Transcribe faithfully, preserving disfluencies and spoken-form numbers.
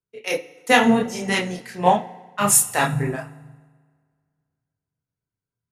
Est thermodynamiquement instable.